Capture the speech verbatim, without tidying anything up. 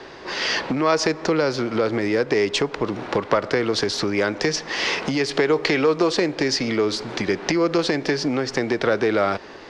No acepto las, las medidas de hecho por, por parte de los estudiantes y espero que los docentes y los directivos docentes no estén detrás de la